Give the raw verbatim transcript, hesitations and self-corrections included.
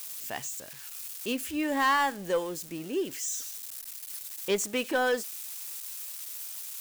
faster. If you have those beliefs, it's because